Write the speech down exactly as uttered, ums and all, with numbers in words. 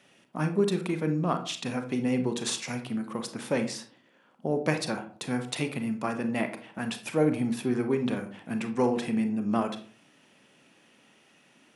I would have given much to have been able to strike him across the face, or better, to have taken him by the neck and thrown him through the window and rolled him in the mud.